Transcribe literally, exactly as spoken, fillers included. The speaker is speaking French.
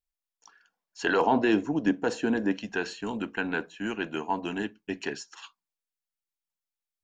C'est le rendez-vous des passionnés d'équitation de pleine nature et de randonnée équestre.